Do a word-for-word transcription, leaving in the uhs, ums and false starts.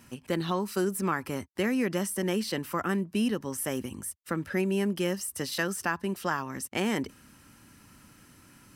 than Whole Foods Market. They're your destination for unbeatable savings, from premium gifts to show-stopping flowers and